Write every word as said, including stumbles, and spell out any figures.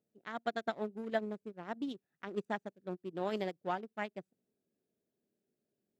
Yung apat na taong gulang na si Rabi ang isa sa tatlong Pinoy na nag-qualify kasi